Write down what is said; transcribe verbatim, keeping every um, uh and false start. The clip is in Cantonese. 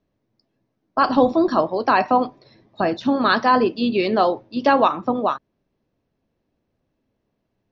八號風球好大風，葵涌瑪嘉烈醫院路依家橫風橫